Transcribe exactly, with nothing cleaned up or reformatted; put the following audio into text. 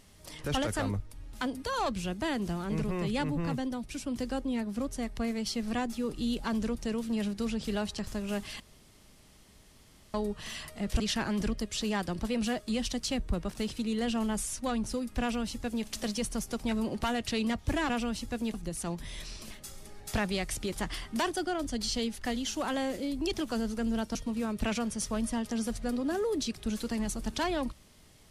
Też Polecam. czekamy. An- dobrze, będą andruty. Mm-hmm, Jabłka mm-hmm. będą w przyszłym tygodniu, jak wrócę, jak pojawię się w radiu, i andruty również w dużych ilościach, także andruty przyjadą. Powiem, że jeszcze ciepłe, bo w tej chwili leżą na słońcu i prażą się pewnie w czterdziestostopniowym upale, czyli naprawdę prażą się pewnie, są prawie jak z pieca. Bardzo gorąco dzisiaj w Kaliszu, ale nie tylko ze względu na to, że mówiłam, prażące słońce, ale też ze względu na ludzi, którzy tutaj nas otaczają,